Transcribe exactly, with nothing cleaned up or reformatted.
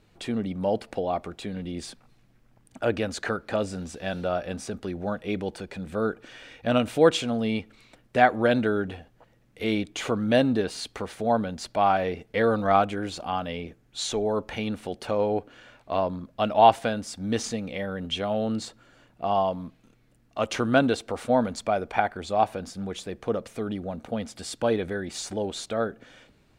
opportunity, multiple opportunities against Kirk Cousins and uh, and simply weren't able to convert. And unfortunately, that rendered a tremendous performance by Aaron Rodgers on a sore, painful toe, um, an offense missing Aaron Jones, um, a tremendous performance by the Packers offense in which they put up thirty-one points despite a very slow start